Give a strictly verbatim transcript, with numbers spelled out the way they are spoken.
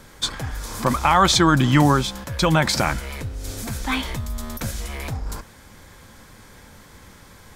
From our sewer to yours, till next time. Bye.